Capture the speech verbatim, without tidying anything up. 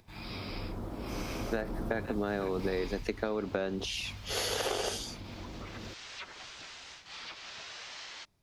Back, back in my old days, I think I would bench.